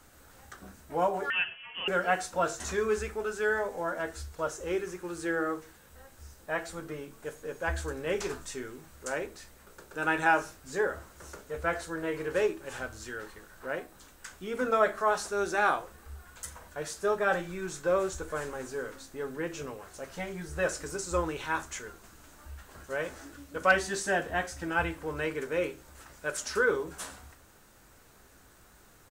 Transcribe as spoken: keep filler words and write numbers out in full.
What would, either x plus two is equal to zero or x plus eight is equal to zero. X would be, if, if x were negative two, right, then I'd have zero. If x were negative eight, I'd have zero here, right? Even though I cross those out, I still got to use those to find my zeros, the original ones. I can't use this because this is only half true, right? If I just said x cannot equal negative eight, that's true,